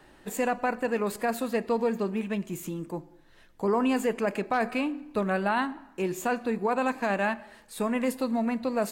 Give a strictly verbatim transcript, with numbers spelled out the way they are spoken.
Tercera parte de los casos de todo el dos mil veinticinco. Colonias de Tlaquepaque, Tonalá, El Salto y Guadalajara son en estos momentos las